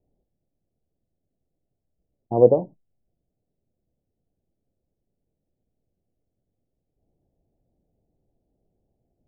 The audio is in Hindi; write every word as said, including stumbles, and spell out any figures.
हाँ बताओ।